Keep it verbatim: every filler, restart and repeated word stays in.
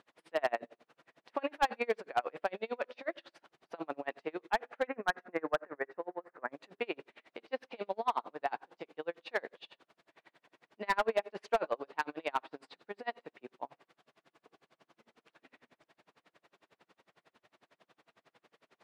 said, twenty-five years ago, if I knew what church someone went to, I pretty much knew what the ritual was going to be. It just came along with that particular church. Now we have to struggle with how many options to present to people.